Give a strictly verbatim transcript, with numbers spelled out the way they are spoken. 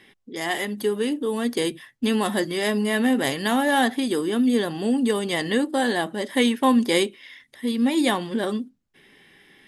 Dạ em chưa biết luôn á chị. Nhưng mà hình như em nghe mấy bạn nói á, thí dụ giống như là muốn vô nhà nước á là phải thi phải không chị? Thi mấy vòng lận.